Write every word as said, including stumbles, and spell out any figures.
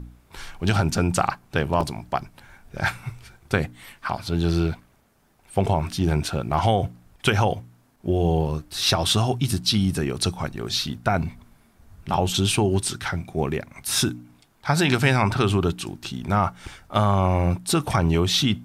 我就很挣扎，对，不知道怎么办，对，对，好，这就是疯狂计程车。然后最后，我小时候一直记忆着有这款游戏，但老实说，我只看过两次。它是一个非常特殊的主题。那呃，这款游戏